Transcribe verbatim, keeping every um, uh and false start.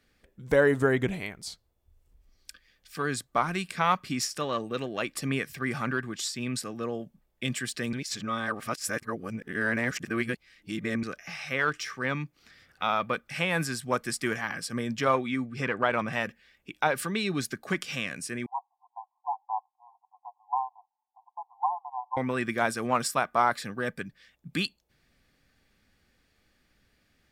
Very, very good hands. For his body comp, he's still a little light to me at three hundred, which seems a little interesting. He's a hair trim, uh, but hands is what this dude has. I mean, Joe, you hit it right on the head. He, uh, for me, it was the quick hands, and he normally the guys that want to slap box and rip and beat